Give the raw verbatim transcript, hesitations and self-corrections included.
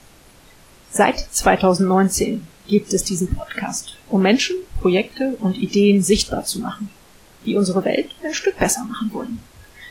Seit zweitausendneunzehn gibt es diesen Podcast, um Menschen, Projekte und Ideen sichtbar zu machen, die unsere Welt ein Stück besser machen wollen.